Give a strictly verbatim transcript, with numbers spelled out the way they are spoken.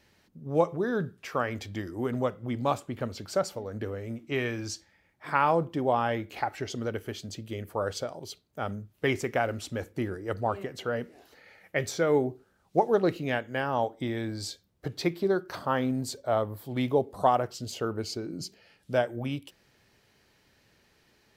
What we're trying to do, and what we must become successful in doing, is how do I capture some of that efficiency gain for ourselves? Um, basic Adam Smith theory of markets, right? And so what we're looking at now is particular kinds of legal products and services that we